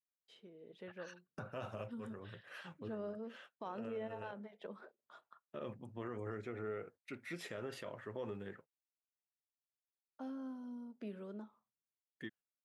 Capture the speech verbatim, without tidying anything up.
去这种不是不是不是不是，什么房间啊呃那种。呃不不是不是，就是这之前的小时候的那种。呃，比如呢？